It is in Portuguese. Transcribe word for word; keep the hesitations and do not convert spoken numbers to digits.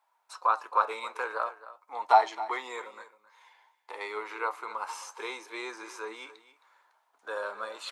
às quatro e quarenta já vontade no banheiro, né? Daí hoje já fui umas três vezes aí, é, mas